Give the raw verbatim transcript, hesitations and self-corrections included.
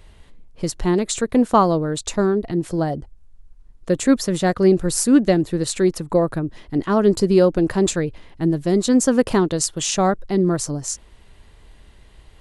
His panic-stricken followers turned and fled. The troops of Jacqueline pursued them through the streets of Gorkum and out into the open country, and the vengeance of the Countess was sharp and merciless.